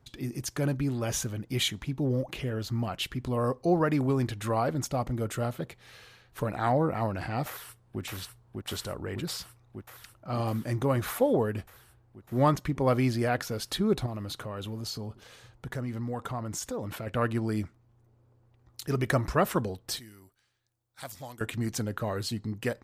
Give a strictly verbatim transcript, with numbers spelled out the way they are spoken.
it's going to be less of an issue. People won't care as much. People are already willing to drive in stop and go traffic for an hour, hour and a half, which is which just outrageous. Um, and going forward, once people have easy access to autonomous cars, well, this will become even more common still. In fact, arguably, it'll become preferable to have longer commutes into cars so you can get